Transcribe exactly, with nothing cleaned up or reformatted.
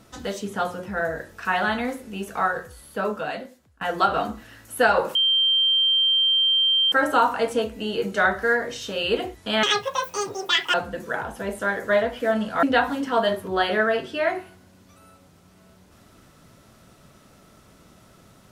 that she sells with her Kyliners. These are so good. I love them. So first off, I take the darker shade and I put this in the back of the brow. So I start right up here on the arch. You can definitely tell that it's lighter right here.